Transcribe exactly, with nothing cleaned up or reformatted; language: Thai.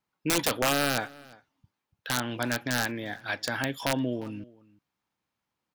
เนื่องจากว่าทางพนักงานเนี่ยอาจจะให้ข้อมูล